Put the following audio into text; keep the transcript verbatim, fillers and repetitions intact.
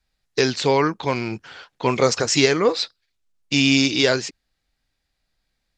el sol con, con rascacielos y, y así